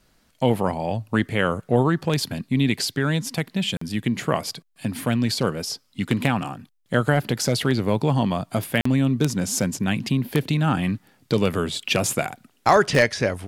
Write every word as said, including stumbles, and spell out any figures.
Overhaul, repair, or replacement, you need experienced technicians you can trust and friendly service you can count on. Aircraft Accessories of Oklahoma, a family-owned business since nineteen fifty-nine, delivers just that. Our techs have